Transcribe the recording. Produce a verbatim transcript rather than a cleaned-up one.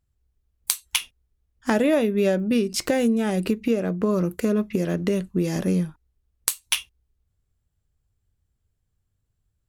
ariyo i wi abich ka inyayo gi piero aboro kelo piero adek wi ariyo.